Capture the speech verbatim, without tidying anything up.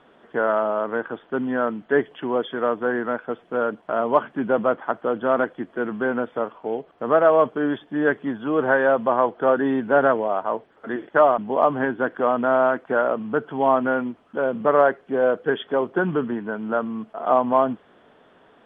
ڕێخستنیان دێک چووە شیرازەی ڕێخستن وەختی دەبێت حتا جارێکی تر بێنە سەرخۆ لەبەرەوە پێویستیەکی زۆر هەیە بە هاوکاری دەرەوە هاوکاریکە بۆ ئەم هێزەکانە کە بتوانن بڕێک پێشکەوتن ببینن لەم ئامان